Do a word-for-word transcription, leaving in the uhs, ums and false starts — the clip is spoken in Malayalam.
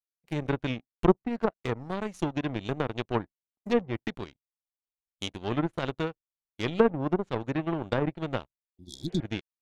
കേന്ദ്രത്തിൽ പ്രത്യേക എം ആർ ഐ സൗകര്യമില്ലെന്നറിഞ്ഞപ്പോൾ ഞാൻ ഞെട്ടിപ്പോയി. ഇതുപോലൊരു സ്ഥലത്ത് എല്ലാ നൂതന സൗകര്യങ്ങളും ഉണ്ടായിരിക്കുമെന്നാ ഈ കരുതി.